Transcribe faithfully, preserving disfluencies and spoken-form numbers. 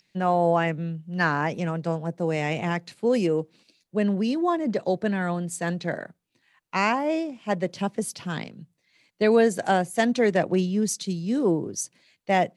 No, I'm not, you know, don't let the way I act fool you. When we wanted to open our own center, I had the toughest time. There was a center that we used to use that